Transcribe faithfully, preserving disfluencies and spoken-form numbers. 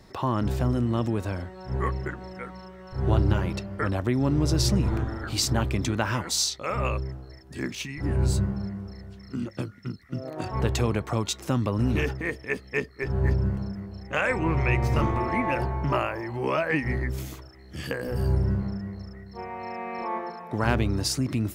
Pond fell in love with her. One night, when everyone was asleep, he snuck into the house. Ah, there she is. The toad approached Thumbelina. I will make Thumbelina my wife. Grabbing the sleeping